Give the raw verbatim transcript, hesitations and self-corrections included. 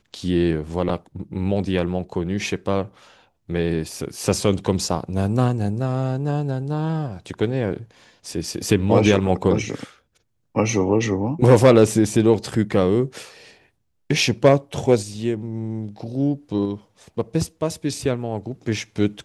qui est voilà mondialement connu. Je sais pas, mais ça, ça sonne comme ça. Na na na na na na na. Tu connais? euh, C'est c'est- c'est Ouais, je, mondialement ouais, connu. je, ouais, je vois, je vois. Ouais, voilà, c'est c'est leur truc à eux. Et je sais pas, troisième groupe, euh, bah, pas pas spécialement un groupe, mais je peux te